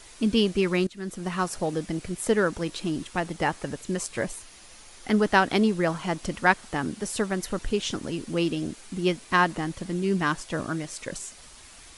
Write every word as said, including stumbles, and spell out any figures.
Indeed, the arrangements of the household had been considerably changed by the death of its mistress, and without any real head to direct them, the servants were patiently waiting the advent of a new master or mistress.